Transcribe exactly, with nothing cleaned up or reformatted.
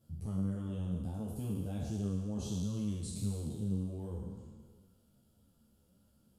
primarily on the battlefield, but actually there were more civilians killed in the war